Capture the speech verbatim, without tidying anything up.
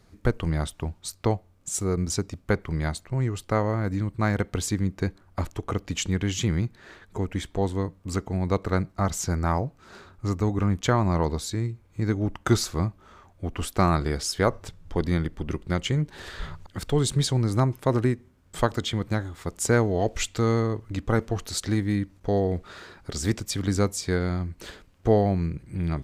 пето място, сто седемдесет и пето място и остава един от най-репресивните автократични режими, който използва законодателен арсенал, за да ограничава народа си и да го откъсва от останалия свят по един или по друг начин. В този смисъл не знам това дали факта, че имат някаква цел обща, ги прави по-щастливи, по-развита цивилизация, по,